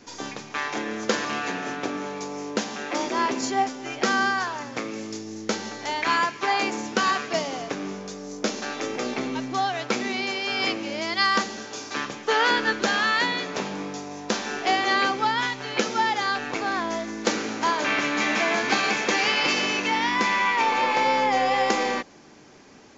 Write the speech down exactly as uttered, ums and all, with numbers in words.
And I check the odds, and I place my bet. I pour a drink, and I fill the blinds, and I wonder what I'll find. I'm in Las Vegas.